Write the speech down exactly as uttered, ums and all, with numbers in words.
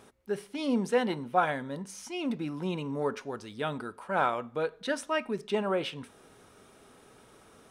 The themes and environments seem to be leaning more towards a younger crowd, but just like with Generation